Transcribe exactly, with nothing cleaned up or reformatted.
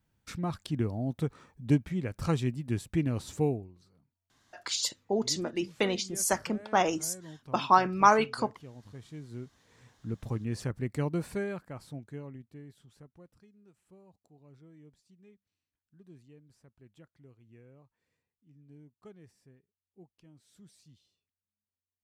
cauchemar qui le hante depuis la tragédie de Spinners Falls. Ultimately finished in second place behind married couple. Le premier s'appelait Cœur de fer car son cœur luttait sous sa poitrine, fort, courageux et obstiné. Le deuxième s'appelait Jack le rieur. Il ne connaissait aucun souci.